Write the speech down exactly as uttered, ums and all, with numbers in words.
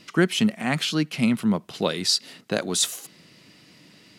Description actually came from a place that was